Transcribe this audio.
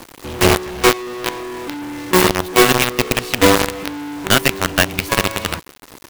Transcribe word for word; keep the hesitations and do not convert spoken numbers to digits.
その人だけ言ってくれそう。なぜ簡単に見捨てることが